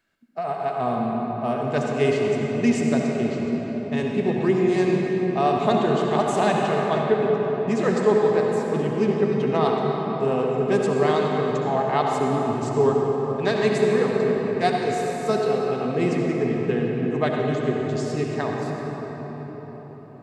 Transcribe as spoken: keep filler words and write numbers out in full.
uh, um, uh, investigations, police investigations, and people bringing in um, hunters from outside to try to find cryptids. These are historical events. Whether you believe in cryptids or not, the, the events around the cryptids are absolutely historic, and that makes them real. That is such a, an amazing thing to me. You go back to the newspaper, just see accounts.